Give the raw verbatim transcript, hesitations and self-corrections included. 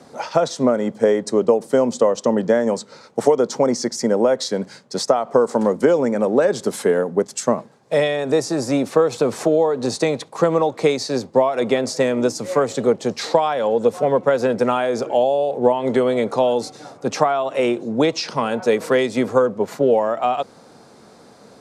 hush money paid to adult film star Stormy Daniels before the twenty sixteen election to stop her from revealing an alleged affair with Trump. And this is the first of four distinct criminal cases brought against him. This is the first to go to trial. The former president denies all wrongdoing and calls the trial a witch hunt, a phrase you've heard before. Uh